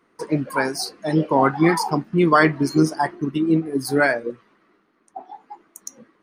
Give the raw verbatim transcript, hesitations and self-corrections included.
interests and coordinates company-wide business activity in Israel.